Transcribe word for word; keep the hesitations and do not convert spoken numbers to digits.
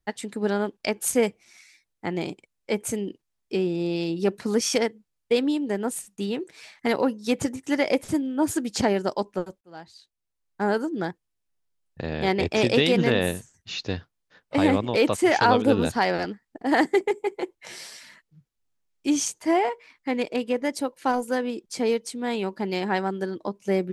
Çünkü buranın eti, hani etin e, yapılışı demeyeyim de nasıl diyeyim? Hani o getirdikleri eti nasıl bir çayırda otlattılar? Anladın mı? Ee, Yani e- eti değil Ege'nin de işte hayvanı eti otlatmış aldığımız olabilirler. hayvan. İşte hani Ege'de çok fazla bir çayır çimen yok. Hani hayvanların